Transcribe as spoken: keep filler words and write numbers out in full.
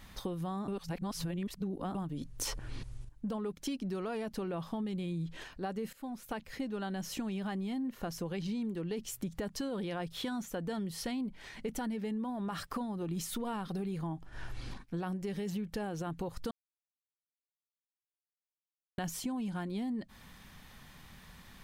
quatre-vingts vingt-huit. Dans l'optique de l'ayatollah Khomeini, la défense sacrée de la nation iranienne face au régime de l'ex-dictateur irakien Saddam Hussein est un événement marquant de l'histoire de l'Iran. L'un des résultats importants de la nation iranienne